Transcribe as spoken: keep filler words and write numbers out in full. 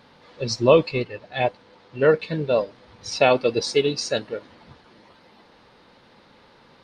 is located at Lerkendal, south of the city centre.